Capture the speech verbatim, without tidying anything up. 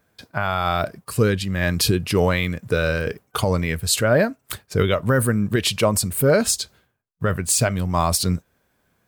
uh, clergyman to join the colony of Australia. So we got Reverend Richard Johnson first, Reverend Samuel Marsden,